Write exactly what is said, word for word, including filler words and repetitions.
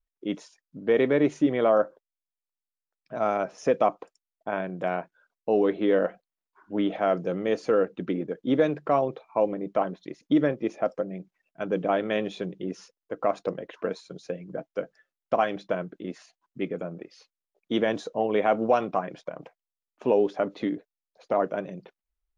it's very, very similar uh, setup. And uh, over here, we have the measure to be the event count, how many times this event is happening, and the dimension is the custom expression saying that the timestamp is bigger than this. Events only have one timestamp. Flows have two, start and end.